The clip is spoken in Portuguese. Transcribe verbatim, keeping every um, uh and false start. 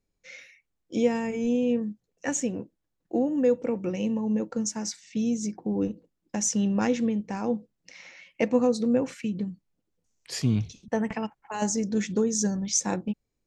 E aí, assim, o meu problema, o meu cansaço físico, assim, mais mental, é por causa do meu filho, Sim. que tá naquela fase dos dois anos, sabe?